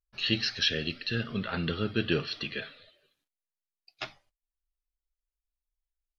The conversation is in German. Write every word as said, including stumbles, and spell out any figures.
Kriegsgeschädigte und andere Bedürftige.